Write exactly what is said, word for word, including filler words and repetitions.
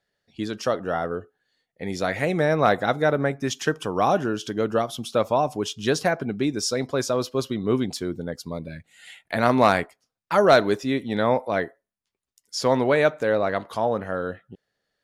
He's a truck driver. And he's like, hey, man, like, I've got to make this trip to Rogers to go drop some stuff off, which just happened to be the same place I was supposed to be moving to the next Monday. And I'm like, I ride with you, you know, like, so on the way up there, like, I'm calling her,